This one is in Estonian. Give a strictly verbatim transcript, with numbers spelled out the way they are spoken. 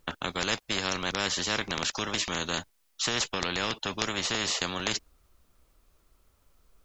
aga Leppihalme pääses järgnevas kurvis mööda. Seespool oli auto kurvi sees ja mul lihtsalt